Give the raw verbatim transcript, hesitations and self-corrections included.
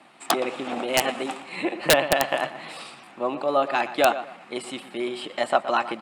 Que merda, hein? Vamos colocar aqui, ó, esse feixe, essa placa